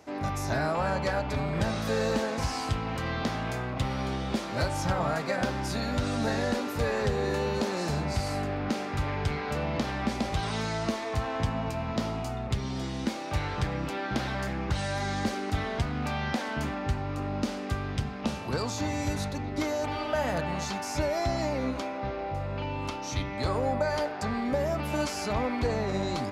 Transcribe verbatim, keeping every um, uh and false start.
That's how I got to Memphis. That's how I got to Memphis. Well, she used to get mad and she'd say she'd go back to Memphis someday.